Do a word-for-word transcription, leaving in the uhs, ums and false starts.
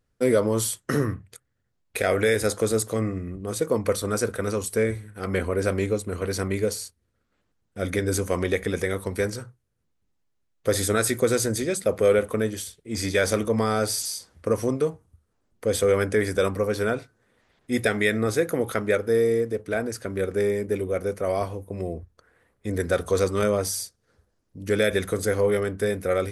digamos, que hable de esas cosas con, no sé, con personas cercanas a usted, a mejores amigos, mejores amigas, alguien de su familia que le tenga confianza. Pues si son así cosas sencillas, la puede hablar con ellos. Y si ya es algo más profundo, pues obviamente visitar a un profesional. Y también, no sé, como cambiar de, de planes, cambiar de, de lugar de trabajo, como intentar cosas nuevas. Yo le daría el consejo, obviamente, de entrar al